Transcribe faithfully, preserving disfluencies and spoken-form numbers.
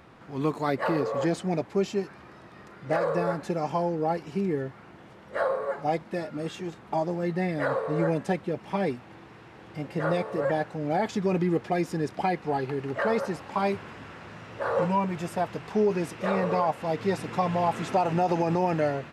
will look like this. You just want to push it back down to the hole right here, like that. Make sure it's all the way down. Then you want to take your pipe and connect it back on. We're actually going to be replacing this pipe right here. To replace this pipe, you normally just have to pull this end off like this to come off. You start another one on there.